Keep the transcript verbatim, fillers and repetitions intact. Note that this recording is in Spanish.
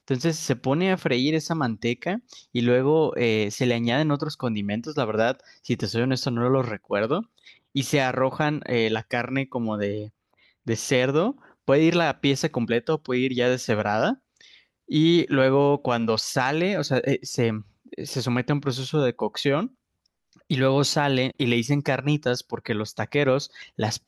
Entonces se pone a freír esa manteca y luego eh, se le añaden otros condimentos. La verdad, si te soy honesto, no los recuerdo. Y se arrojan eh, la carne como de, de cerdo. Puede ir la pieza completa o puede ir ya deshebrada. Y luego cuando sale, o sea, eh, se, se somete a un proceso de cocción y luego sale y le dicen carnitas porque los taqueros las